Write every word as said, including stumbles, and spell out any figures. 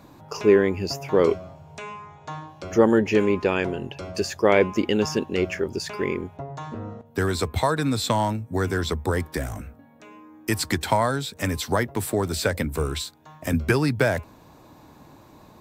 clearing his throat. Drummer Jimmy Diamond described the innocent nature of the scream. There is a part in the song where there's a breakdown. It's guitars, and it's right before the second verse, and Billy Beck